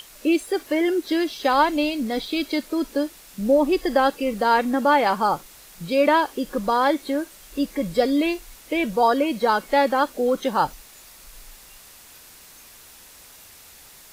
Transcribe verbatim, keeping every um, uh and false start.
इस फिल्म च शाह ने नशे च धुत मोहित दा किरदार नभाया हा, जेह्ड़ा इकबाल च इक जल्ले ते बौले जागतै दा कोच हा।